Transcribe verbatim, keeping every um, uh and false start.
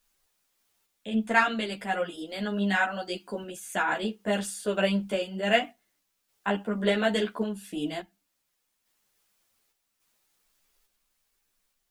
Entrambe le Caroline nominarono dei commissari per sovrintendere al problema del confine.